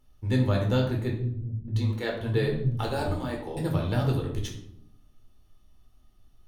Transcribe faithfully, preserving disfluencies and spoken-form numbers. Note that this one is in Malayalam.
ഇന്ത്യൻ വനിതാ ക്രിക്കറ്റ് ടീം ക്യാപ്റ്റന്റെ അകാരണമായ കോപം എന്നെ വല്ലാതെ വെറുപ്പിച്ചു.